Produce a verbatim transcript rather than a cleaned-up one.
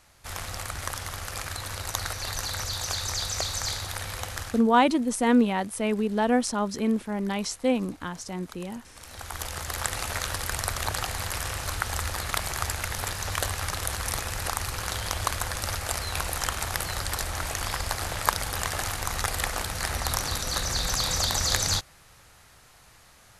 Then why did the Semiad say we'd let ourselves in for a nice thing? Asked Anthea.